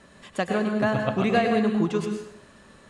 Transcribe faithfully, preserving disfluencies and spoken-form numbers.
자, 그러니까 우리가 알고 있는 고조